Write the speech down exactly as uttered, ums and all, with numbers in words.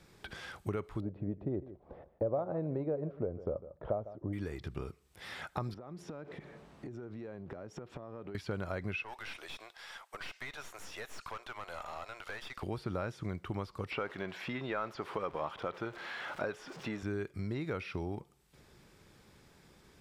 oder Positivität. Er war ein Mega-Influencer, krass relatable. Am Samstag ist er wie ein Geisterfahrer durch seine eigene Show geschlichen und spätestens jetzt konnte man erahnen, welche große Leistungen Thomas Gottschalk in den vielen Jahren zuvor erbracht hatte, als diese Megashow